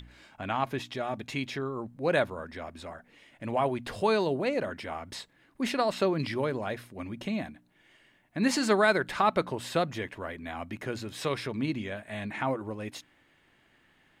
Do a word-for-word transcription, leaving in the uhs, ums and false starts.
an office job, a teacher, or whatever our jobs are. And while we toil away at our jobs, we should also enjoy life when we can. And this is a rather topical subject right now because of social media and how it relates.